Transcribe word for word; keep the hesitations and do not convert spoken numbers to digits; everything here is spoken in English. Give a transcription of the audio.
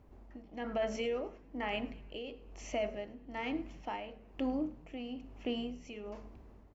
number zero nine eight seven nine five two three three zero.